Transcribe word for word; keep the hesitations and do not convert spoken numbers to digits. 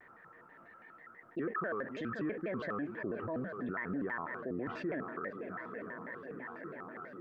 也可直接变成普通蓝牙无线耳。